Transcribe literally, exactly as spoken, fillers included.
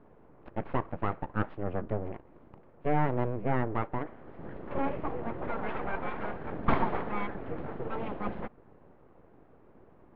accept the fact that optionals are doing it. Yeah, and then, yeah, about that.